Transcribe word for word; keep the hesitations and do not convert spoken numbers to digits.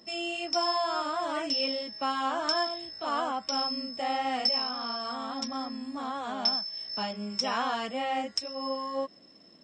വായിൽ പാൽ പാപം തരാമമ്മ പഞ്ചാര ചോ